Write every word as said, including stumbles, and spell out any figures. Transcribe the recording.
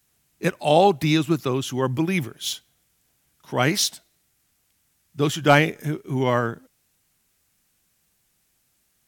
It all deals with those who are believers. Christ, those who die, who are